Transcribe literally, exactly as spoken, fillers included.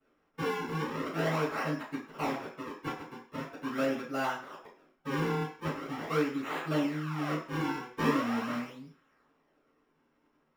always tend to be polished, tends to be laid at last. It's very slain,